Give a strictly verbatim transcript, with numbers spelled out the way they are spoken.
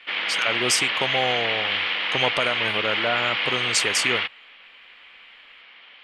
O sea, algo así como, como para mejorar la pronunciación.